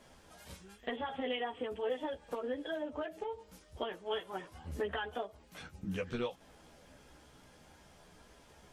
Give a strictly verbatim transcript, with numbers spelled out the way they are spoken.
Esa aceleración por esa, por dentro del cuerpo, bueno, bueno, bueno, me encantó. Ya, pero